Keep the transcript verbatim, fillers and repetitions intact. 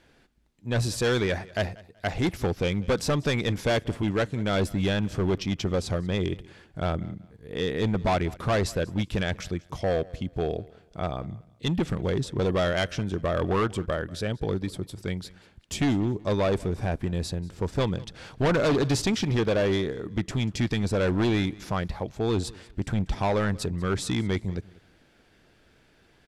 necessarily a, a, a hateful thing, but something, in fact, if we recognize the end for which each of us are made um, in the body of Christ, that we can actually call people um, in different ways, whether by our actions or by our words or by our example or these sorts of things, to a life of happiness and fulfillment. One a, a distinction here that I between two things that I really find helpful is between tolerance and mercy, making the